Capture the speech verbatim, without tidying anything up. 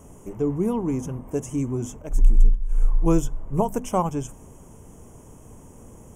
The real reason that he was executed was not the charges